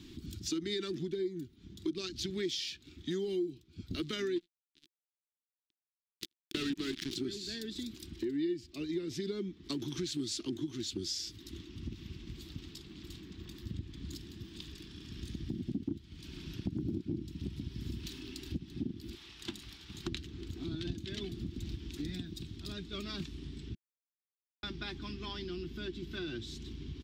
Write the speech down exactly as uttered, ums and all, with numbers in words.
So me and Uncle Dean would like to wish you all a very, very Merry Christmas. There is he? Here he is. You going to see them? Uncle Christmas, Uncle Christmas. Hello there, Bill. Yeah. Hello, Donna. I'm back online on the thirty-first.